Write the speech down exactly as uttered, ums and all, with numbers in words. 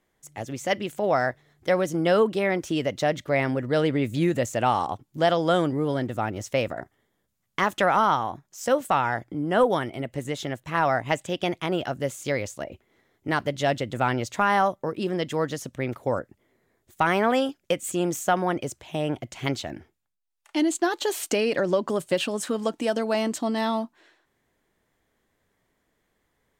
As we said before, there was no guarantee that Judge Graham would really review this at all, let alone rule in Devonia's favor. After all, so far, no one in a position of power has taken any of this seriously. Not the judge at Devonia's trial or even the Georgia Supreme Court. Finally, it seems someone is paying attention. And it's not just state or local officials who have looked the other way until now.